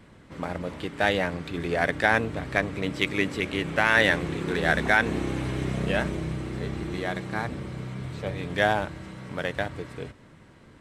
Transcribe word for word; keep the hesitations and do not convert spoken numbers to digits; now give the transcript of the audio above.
Marmut kita yang diliarkan, bahkan kelinci-kelinci kita yang diliarkan, ya, diliarkan sehingga mereka betul